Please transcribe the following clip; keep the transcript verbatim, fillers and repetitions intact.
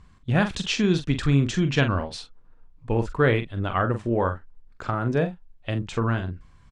You have to choose between two generals, both great in the art of war, Conde and Turenne.